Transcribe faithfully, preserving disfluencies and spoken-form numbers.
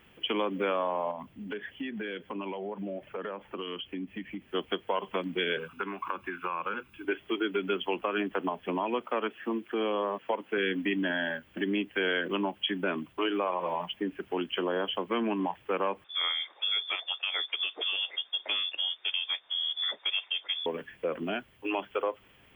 acela de a deschide până la urmă o fereastră științifică pe partea de democratizare și de studii de dezvoltare internațională care sunt foarte bine primite în Occident. Noi la Științe Politice la Iași avem un masterat externe, un masterat